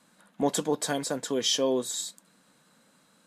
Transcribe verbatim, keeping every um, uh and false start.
multiple times onto his shows.